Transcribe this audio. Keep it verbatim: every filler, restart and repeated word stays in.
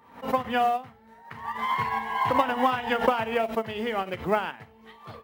From y'all. Come on and wind your body up for me here on the grind.